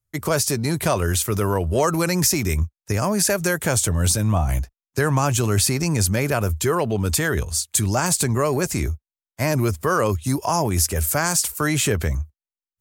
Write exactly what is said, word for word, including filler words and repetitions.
requested new colors for their award-winning seating, they always have their customers in mind. Their modular seating is made out of durable materials to last and grow with you. And with Burrow, you always get fast, free shipping.